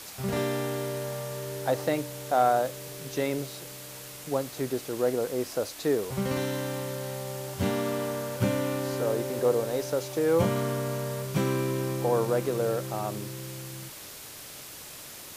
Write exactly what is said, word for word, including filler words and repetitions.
I think uh, James went to just a regular A sus two. So you can go to an A sus two or a regular um,